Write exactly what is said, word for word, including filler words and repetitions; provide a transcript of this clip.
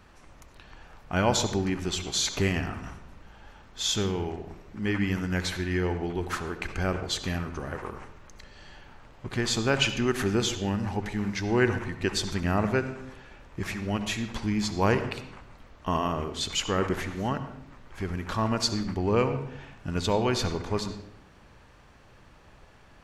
I also believe this will scan. So maybe in the next video we'll look for a compatible scanner driver. Okay, so that should do it for this one. Hope you enjoyed, hope you get something out of it. If you want to, please like, uh, subscribe if you want. If you have any comments, leave them below. And as always, have a pleasant